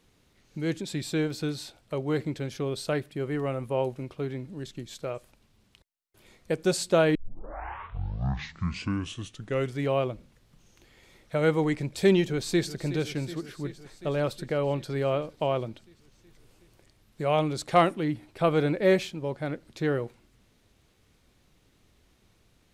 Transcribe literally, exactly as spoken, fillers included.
Emergency services are working to ensure the safety of everyone involved, including rescue staff. At this stage, rescue services to go to the island. However, we continue to assess the conditions which would allow us to go onto the island. The island is currently covered in ash and volcanic material.